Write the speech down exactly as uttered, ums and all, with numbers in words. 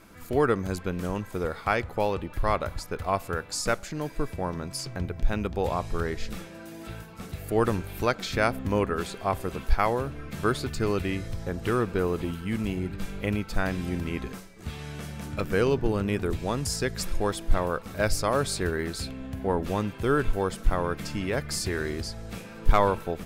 Fordham has been known for their high-quality products that offer exceptional performance and dependable operation. Fordham flex shaft motors offer the power, versatility, and durability you need anytime you need it. Available in either one sixth horsepower S R series or one third horsepower T X series, powerful